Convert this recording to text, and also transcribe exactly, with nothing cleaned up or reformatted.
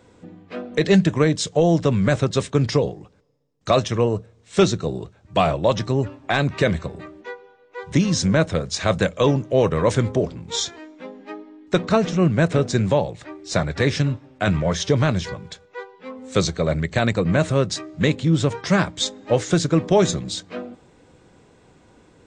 It integrates all the methods of control: cultural, physical, biological, and chemical. These methods have their own order of importance. The cultural methods involve sanitation and moisture management. Physical and mechanical methods make use of traps or physical poisons.